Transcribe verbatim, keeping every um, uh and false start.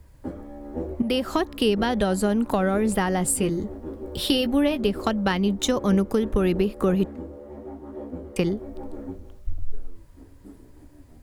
দেশত কেইবা ডজন কৰৰ জাল আছিল, সেইবোৰে দেশত বাণিজ্য অনুকূল পৰিৱেশ গঢ়ি তুলিছিল।